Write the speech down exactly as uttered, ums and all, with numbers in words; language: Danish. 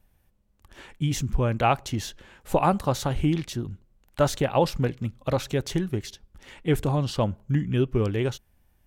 Isen på Antarktis forandrer sig hele tiden. Der sker afsmeltning, og der sker tilvækst, efterhånden som ny nedbør lægger sig.